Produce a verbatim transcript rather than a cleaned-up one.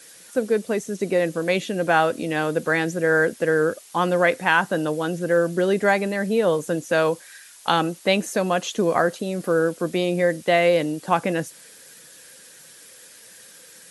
Some good places to get information about, you know, the brands that are that are on the right path and the ones that are really dragging their heels. And so um, thanks so much to our team for for being here today and talking us